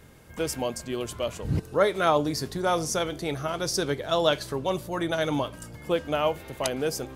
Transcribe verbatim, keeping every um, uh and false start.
This month's dealer special. Right now, lease a two thousand seventeen Honda Civic L X for one hundred forty-nine dollars a month. Click now to find this and